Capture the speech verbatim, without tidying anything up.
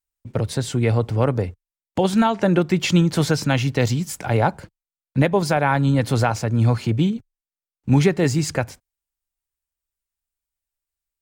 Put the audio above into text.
procesu jeho tvorby. Poznal ten dotyčný, co se snažíte říct a jak? Nebo v zadání něco zásadního chybí? Můžete získat